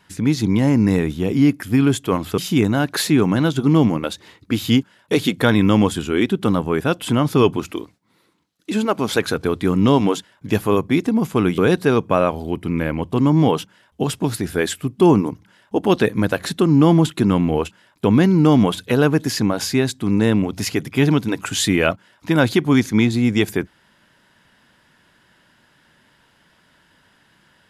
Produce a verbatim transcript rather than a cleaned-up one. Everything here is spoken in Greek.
θυμίζει μια ενέργεια ή εκδήλωση του ανθρώπου. Έχει ένα αξίωμα, ένας γνώμονας. Π.χ. έχει κάνει νόμο στη ζωή του το να βοηθά τους συνανθρώπους του. Ίσως να προσέξατε ότι ο νόμος διαφοροποιείται μορφολογικά. Το έτερο παράγωγο του νέμου, το νομός, ως προς τη θέση του τόνου. Οπότε, μεταξύ των νόμος και νομός, το μεν νόμος έλαβε τη σημασία του νέμου, τη σχετική με την εξουσία, την αρχή που ρυθμίζει η διευθετή.